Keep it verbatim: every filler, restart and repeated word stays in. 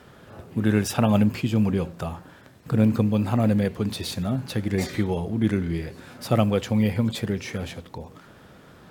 우리를 사랑하는 피조물이 없다. 그는 근본 하나님의 본체시나 자기를 비워 우리를 위해 사람과 종의 형체를 취하셨고